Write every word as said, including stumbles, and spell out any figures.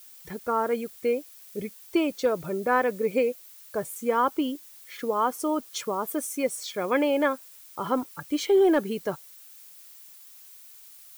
अन्धकारयुक्ते रिक्ते च भण्डारगृहे कस्यापि श्वासोच्छ्वासस्य श्रवणेन अहम् अतिशयेन भीतः।